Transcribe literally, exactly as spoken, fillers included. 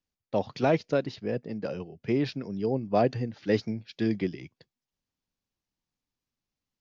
Doch gleichzeitig werden in der Europäischen Union weiterhin Flächen stillgelegt.